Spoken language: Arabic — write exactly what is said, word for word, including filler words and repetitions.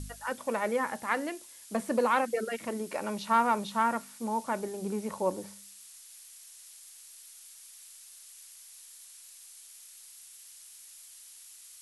أدخل عليها أتعلّم، بس بالعربي الله يخلّيك، أنا مش هاع مش هاعرف مواقع بالإنجليزي خالص.